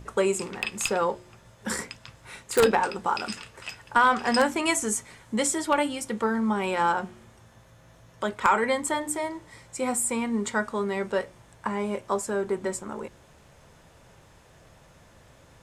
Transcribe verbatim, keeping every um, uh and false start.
glazing then, so it's really bad at the bottom. Um, another thing is, is this is what I use to burn my uh, like powdered incense in. See, it has sand and charcoal in there, but I also did this on the way.